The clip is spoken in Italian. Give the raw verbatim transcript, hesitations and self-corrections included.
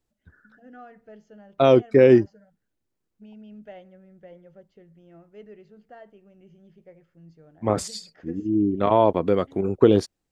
Non ho il personal Ah, trainer, ok. ma sono- mi, mi impegno, mi impegno, faccio il mio. Vedo i risultati, quindi significa che funziona. Ma Così, sì, così. no, vabbè, ma comunque le-